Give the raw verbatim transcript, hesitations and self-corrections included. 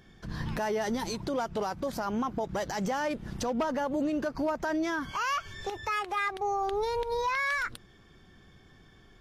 Kayaknya itu latu-latu sama pop light ajaib. Coba gabungin kekuatannya. Eh, kita gabungin ya.